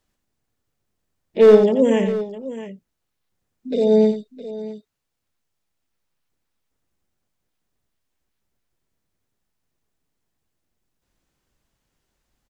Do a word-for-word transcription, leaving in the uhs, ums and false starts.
Ừ, đúng rồi. Ừ, đúng rồi. Ừ. Ừ.